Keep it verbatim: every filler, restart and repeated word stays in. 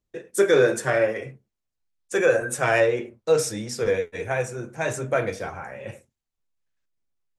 这个人才这个人才二十一岁而已，他也是他也是半个小孩欸。